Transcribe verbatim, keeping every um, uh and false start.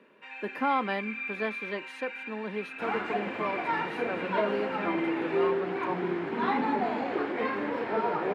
The Carmen possesses exceptional historical importance as an early account of the Roman tongue.